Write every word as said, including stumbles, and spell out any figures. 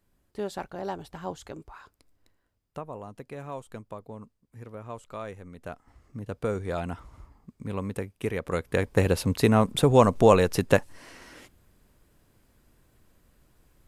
Työsarka elämästä hauskempaa? Tavallaan tekee hauskempaa, kun on hirveän hauska aihe, mitä, mitä pöyhiä aina, milloin mitäkin kirjaprojekteja tehdessä. Mutta siinä on se huono puoli, että sitten